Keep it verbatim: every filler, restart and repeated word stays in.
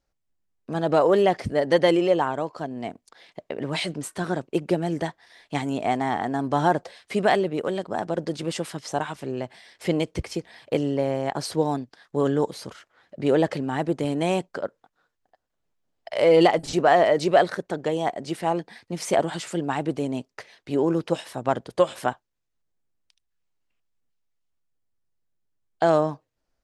ما انا بقول لك ده, ده دليل العراقه، ان الواحد مستغرب ايه الجمال ده. يعني انا انا انبهرت في بقى اللي بيقول لك بقى، برضو دي بشوفها بصراحه في ال... في النت كتير، ال- اسوان والاقصر، بيقول لك المعابد هناك. آه، لا دي بقى دي بقى الخطه الجايه دي فعلا، نفسي اروح اشوف المعابد هناك، بيقولوا تحفه، برضو تحفه. اه